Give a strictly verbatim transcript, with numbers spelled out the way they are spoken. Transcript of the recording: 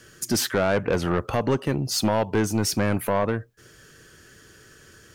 Described as a Republican small businessman father.